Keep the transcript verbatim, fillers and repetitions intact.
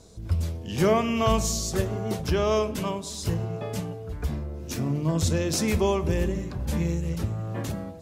Yo no sé, yo no sé, yo no sé si volveré a querer.